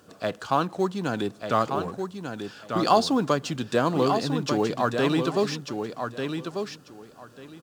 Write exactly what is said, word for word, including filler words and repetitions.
at concord united dot org. We also invite you to download and enjoy our daily devotion.